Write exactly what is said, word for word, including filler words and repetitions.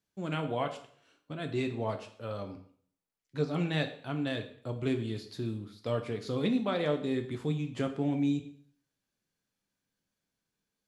When I watched when I did watch, um, 'cause I'm not I'm not oblivious to Star Trek, so anybody out there, before you jump on me